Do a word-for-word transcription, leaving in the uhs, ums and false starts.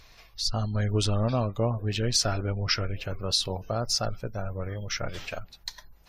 سرمایه‌گذاران آگاه به جای سلب مشارکت و صحبت، صرف درباره مشارکت